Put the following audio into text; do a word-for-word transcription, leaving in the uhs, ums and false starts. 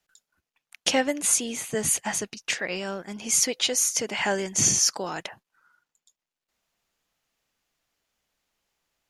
Kevin sees this as a betrayal and he switches to the Hellions squad.